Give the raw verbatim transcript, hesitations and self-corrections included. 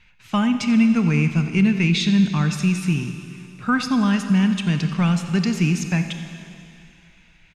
Fine-tuning the wave of innovation in R C C, personalized management across the disease spectrum.